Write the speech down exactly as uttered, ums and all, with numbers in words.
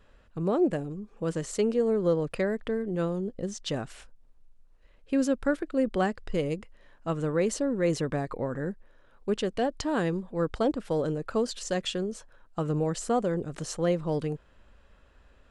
Among them was a singular little character known as Jeff. He was a perfectly black pig of the racer razorback order, which at that time were plentiful in the coast sections of the more southern of the slaveholding.